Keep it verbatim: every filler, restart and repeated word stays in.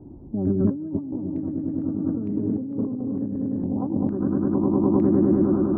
여기